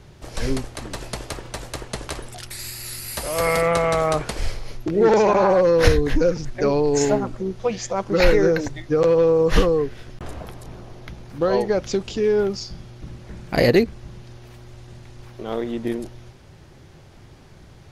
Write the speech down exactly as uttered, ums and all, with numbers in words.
Uh, whoa, that's dope. Stop, please stop. Bro, that's dope. Bro, oh. You got two kills. I do. No, you didn't.